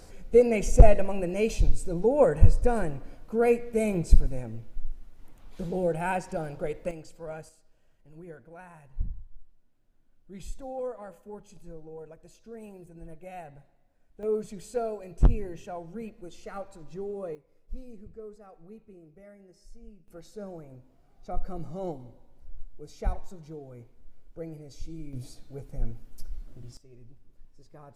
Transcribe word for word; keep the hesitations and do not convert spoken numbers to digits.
Then they said among the nations, the Lord has done great things for them. The Lord has done great things for us, and we are glad. Restore our fortune to the Lord like the streams in the Negeb. Those who sow in tears shall reap with shouts of joy. He who goes out weeping, bearing the seed for sowing, shall come home with shouts of joy, bringing his sheaves with him. And be seated. This is God's